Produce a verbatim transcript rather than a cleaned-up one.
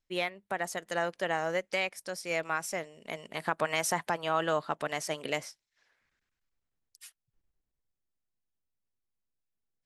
bien para hacer traductorado de textos y demás en, en, en japonés a español o japonés a inglés.